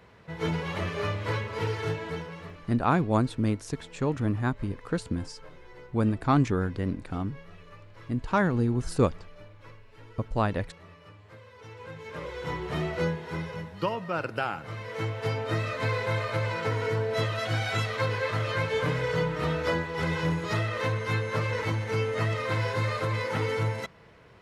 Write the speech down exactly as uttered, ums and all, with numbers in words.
And I once made six children happy at Christmas, when the conjurer didn't come, entirely with soot. Applied ex- Dobar dan.